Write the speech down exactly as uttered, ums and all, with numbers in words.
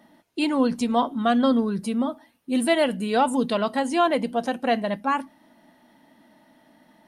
In ultimo, ma non ultimo, il venerdì ho avuto l'occasione di poter prendere parte